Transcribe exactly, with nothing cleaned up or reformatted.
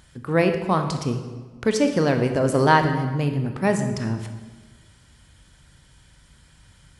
A great quantity, particularly those Aladdin had made him a present of.